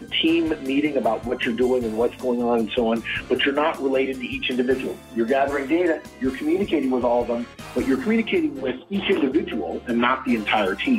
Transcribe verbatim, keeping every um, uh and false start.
team meeting about what you're doing and what's going on and so on, but you're not related to each individual. You're gathering data, you're communicating with all of them, but you're communicating with each individual and not the entire team.